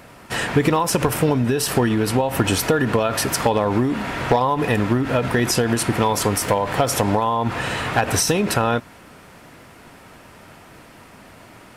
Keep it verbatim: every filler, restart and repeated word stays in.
We can also perform this for you as well for just thirty bucks. It's called our root ROM and root upgrade service. We can also install custom ROM at the same time.